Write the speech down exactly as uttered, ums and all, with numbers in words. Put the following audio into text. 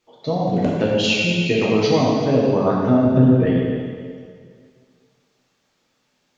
Pourtant, de la table suit qu'elle rejoint après avoir atteint Taipei.